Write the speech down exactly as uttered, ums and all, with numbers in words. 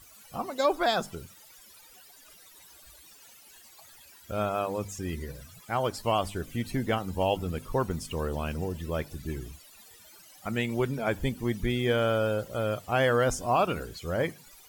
I'm gonna go faster. Uh, let's see here. Alex Foster, if you two got involved in the Corbin storyline, what would you like to do? I mean, wouldn't I think we'd be uh, uh, I R S auditors, right?